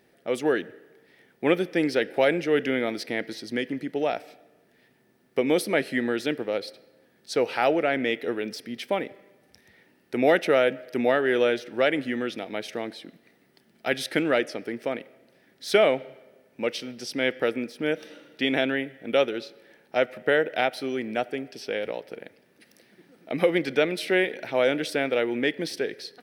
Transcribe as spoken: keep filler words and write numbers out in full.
I was worried. One of the things I quite enjoy doing on this campus is making people laugh. But most of my humor is improvised. So how would I make a written speech funny? The more I tried, the more I realized writing humor is not my strong suit. I just couldn't write something funny. So, much to the dismay of President Smith, Dean Henry, and others, I've prepared absolutely nothing to say at all today. I'm hoping to demonstrate how I understand that I will make mistakes,